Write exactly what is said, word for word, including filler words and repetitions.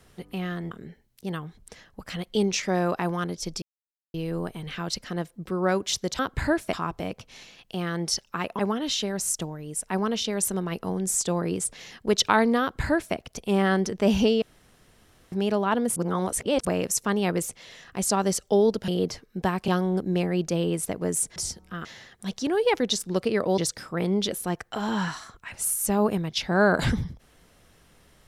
and, um, you know, what kind of intro I wanted to do and how to kind of broach the top perfect topic. And I, I want to share stories. I want to share some of my own stories, which are not perfect. And they made a lot of mistakes. It was funny. I was, I saw this old paid back young married days that was uh, like, you know, you ever just look at your old, just cringe. It's like, ugh, I was so immature.